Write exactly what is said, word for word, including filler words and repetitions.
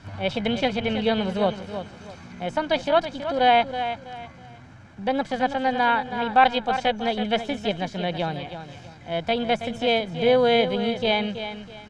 siedemdziesiąt siedem milionów złotych. Są to środki, które będą przeznaczone na najbardziej potrzebne inwestycje w naszym regionie. Te inwestycje były wynikiem